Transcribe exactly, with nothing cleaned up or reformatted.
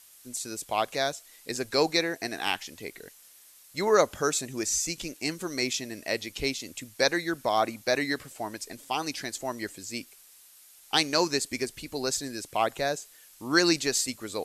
to this podcast is a go-getter and an action taker. You are a person who is seeking information and education to better your body, better your performance, and finally transform your physique. I know this because people listening to this podcast really just seek results.